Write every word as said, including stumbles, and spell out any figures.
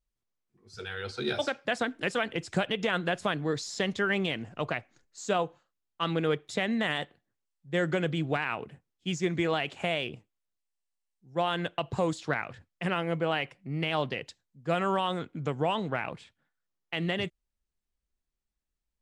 scenario. So yes. Okay, that's fine. That's fine. It's cutting it down. That's fine. We're centering in. Okay. So I'm going to attend that. They're going to be wowed. He's going to be like, hey, run a post route. And I'm going to be like, nailed it. Gonna wrong the wrong route. And then it's